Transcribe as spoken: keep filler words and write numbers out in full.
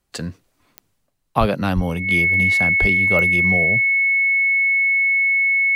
and I got no more to give, and he's saying, Pete, you got to give more.